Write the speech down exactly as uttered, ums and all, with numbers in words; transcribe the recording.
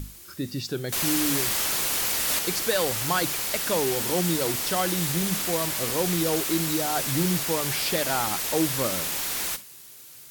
Dit is de Mercurius. Ik speel Mike Echo Romeo Charlie Uniform Romeo India Uniform Sierra over.